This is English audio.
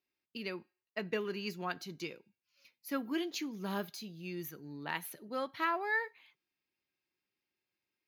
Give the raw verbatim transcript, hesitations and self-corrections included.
you know, abilities want to do. So wouldn't you love to use less willpower?